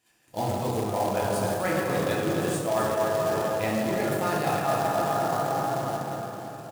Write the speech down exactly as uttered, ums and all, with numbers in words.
on the book of Proverbs. And pray for that we will start, and we're going to find out how